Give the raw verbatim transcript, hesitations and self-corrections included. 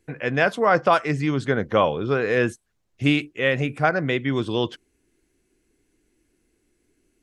and that's where I thought Izzy was going to go. Is, is he and he kind of maybe was a little too